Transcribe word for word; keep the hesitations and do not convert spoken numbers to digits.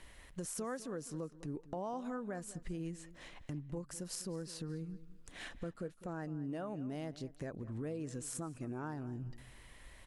The sorceress looked through all her recipes and books of sorcery, but could find no magic that would raise a sunken island.